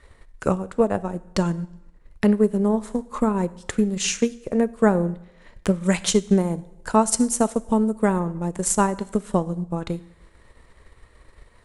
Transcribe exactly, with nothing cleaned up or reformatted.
God, what have I done? And with an awful cry, between a shriek and a groan, the wretched man cast himself upon the ground by the side of the fallen body.